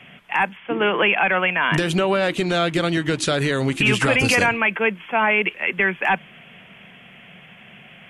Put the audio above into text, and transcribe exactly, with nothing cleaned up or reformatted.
Absolutely, utterly not. There's no way I can uh, get on your good side here, and we can you just drop this You couldn't get thing. on my good side. There's absolutely